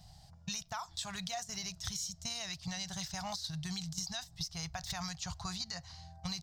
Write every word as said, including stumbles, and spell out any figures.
L'État, sur le gaz et l'électricité, avec une année de référence deux mille dix-neuf, puisqu'il n'y avait pas de fermeture Covid, on est